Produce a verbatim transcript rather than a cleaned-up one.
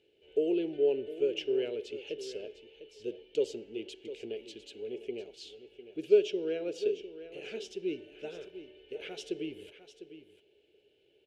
all-in-one virtual reality headset that doesn't need to be connected to anything else. With virtual reality, it has to be that. It has to be